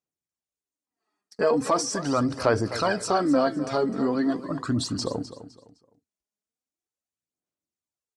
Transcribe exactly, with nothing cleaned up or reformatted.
Er umfasst die Landkreise Crailsheim, Mergentheim, Öhringen und Künzelsau.